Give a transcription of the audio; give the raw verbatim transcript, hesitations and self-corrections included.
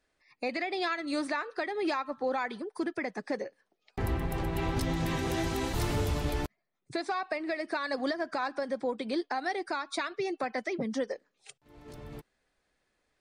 எதிரணியான New Zealand கடுமையாக போராடியும் குறிப்பிடத்தக்கது. FIFA பெண்களுக்கான உலக கால்பந்து போட்டியில் அமெரிக்கா சாம்பியன் பட்டத்தை வென்றது.